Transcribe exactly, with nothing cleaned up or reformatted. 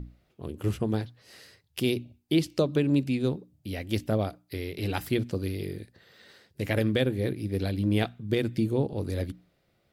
o incluso más, que esto ha permitido, y aquí estaba eh, el acierto de, de Karen Berger y de la línea Vértigo o de la